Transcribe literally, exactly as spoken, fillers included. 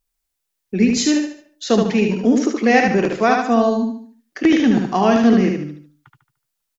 Lytse, somtiden ûnferklearbere foarfallen, krigen in eigen libben.